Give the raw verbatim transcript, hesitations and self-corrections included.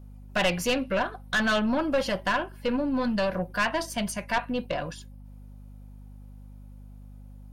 Per exemple, en el món vegetal fem un munt de rocades sense cap ni peus.